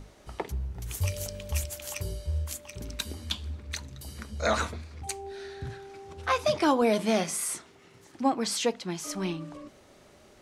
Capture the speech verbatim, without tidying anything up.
Ugh. I think I'll wear this. Won't restrict my swing.